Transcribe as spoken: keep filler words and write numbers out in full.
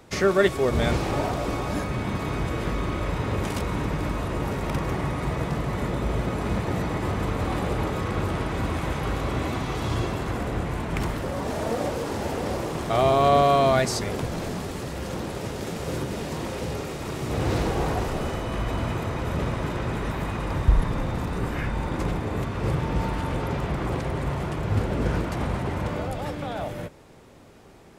Sure ready for it, man. Oh, I see.